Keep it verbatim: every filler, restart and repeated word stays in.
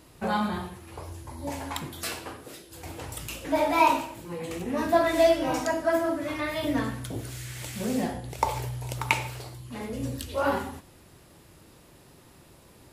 Mama. Bebe. Mau coba deh masak pas ngobrolin Alina. Boleh nggak? Nanti. Wah.